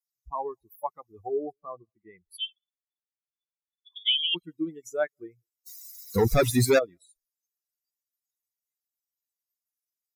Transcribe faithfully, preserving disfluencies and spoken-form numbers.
power to fuck up the whole sound of the game. What you're doing exactly, don't touch these values.